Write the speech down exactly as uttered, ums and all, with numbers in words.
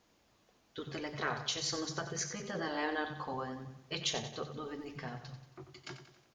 Tutte le tracce sono state scritte da Leonard Cohen, eccetto dove indicato.